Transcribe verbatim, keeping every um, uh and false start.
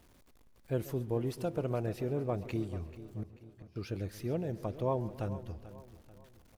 El futbolista permaneció en el banquillo; su selección empató a un tanto.